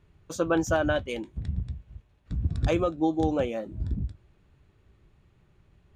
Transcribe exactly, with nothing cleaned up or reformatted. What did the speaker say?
sa bansa natin ay magbubunga yan.